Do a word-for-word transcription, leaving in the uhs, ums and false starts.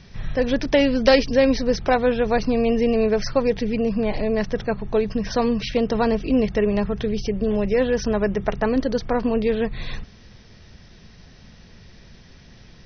Także tutaj zdajemy sobie sprawę, że właśnie między innymi we Wschowie czy w innych miasteczkach okolicznych są świętowane w innych terminach oczywiście Dni Młodzieży, są nawet departamenty do spraw młodzieży.